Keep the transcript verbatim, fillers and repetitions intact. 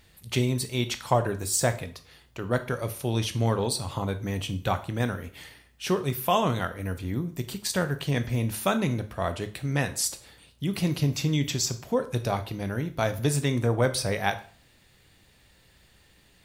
James H. Carter the Second, director of Foolish Mortals, a Haunted Mansion documentary. Shortly following our interview, the Kickstarter campaign funding the project commenced. You can continue to support the documentary by visiting their website at